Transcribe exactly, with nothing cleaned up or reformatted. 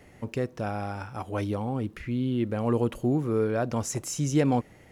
enquête à, à Royan. Et puis, eh ben, on le retrouve euh, là dans cette sixième enquête.